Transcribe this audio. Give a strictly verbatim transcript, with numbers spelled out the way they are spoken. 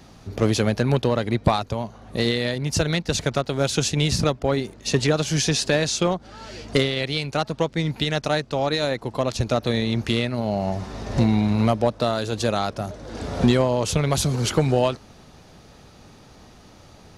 Improvvisamente il motore ha grippato e inizialmente ha scattato verso sinistra, poi si è girato su se stesso e è rientrato proprio in piena traiettoria e Cocola ha centrato in pieno, una botta esagerata. Io sono rimasto sconvolto.